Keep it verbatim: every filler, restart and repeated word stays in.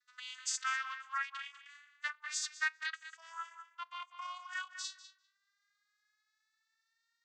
Mean style of writing and respected form above all else.